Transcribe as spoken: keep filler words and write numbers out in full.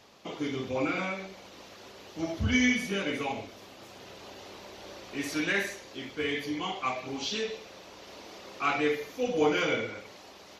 que de bonheur pour plusieurs raisons et se laisse effectivement approcher à des faux bonheurs